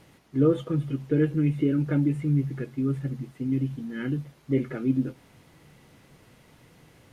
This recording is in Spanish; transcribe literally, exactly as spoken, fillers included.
Los constructores no hicieron cambios significativos al diseño original del Cabildo.